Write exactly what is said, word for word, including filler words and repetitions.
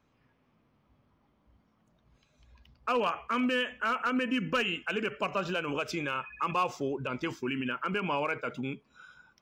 awa ambe amedi bayi ale be partage la no wakatina amba fo dante foli mina ambe ma wara tatu